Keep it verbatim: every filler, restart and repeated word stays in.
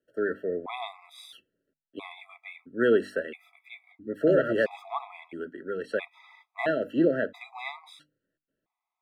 three or four wins, yeah, you would be really safe. Before, if you had one win, you would be really safe. Now, if you don't have two wins,